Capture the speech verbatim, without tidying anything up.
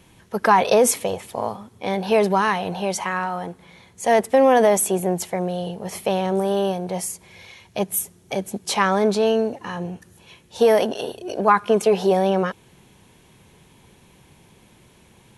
But God is faithful, and here's why, and here's how. And so it's been one of those seasons for me with family, and just it's it's challenging, um, healing, walking through healing in my